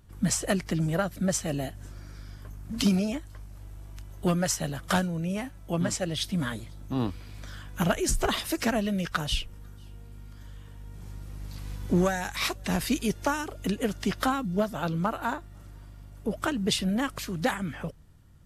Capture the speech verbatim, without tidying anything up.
مسألة الميراث مسألة دينية ومسألة قانونية ومسألة اجتماعية. م. الرئيس طرح فكرة للنقاش وحتى في إطار الارتقاء بوضع المرأة وقال باش نناقشوا دعم حقوق